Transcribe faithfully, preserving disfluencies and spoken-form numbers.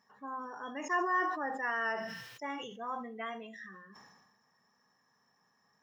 พอเอ่อไม่ทราบว่าพอจะแจ้งอีกรอบหนึ่งได้ไหมคะ